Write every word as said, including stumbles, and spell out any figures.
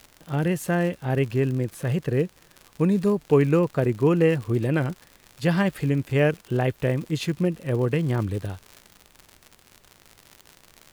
ᱟᱨᱮᱥᱟᱭ ᱟᱨᱮᱜᱮᱞ ᱢᱤᱛ ᱥᱟᱹᱦᱤᱛ ᱨᱮ ᱩᱱᱤ ᱫᱚ ᱯᱳᱭᱞᱳ ᱠᱟᱹᱨᱤᱜᱚᱞ ᱮ ᱦᱩᱭ ᱞᱮᱱᱟ ᱡᱟᱦᱟᱸᱭ film fair lifetime achievement award ᱮ ᱧᱟᱢ ᱞᱮᱫᱟ ᱾